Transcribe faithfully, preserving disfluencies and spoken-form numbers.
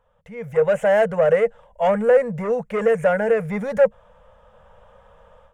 ती व्यवसायाद्वारे ऑनलाइन देऊ केल्या जाणाऱ्या विविध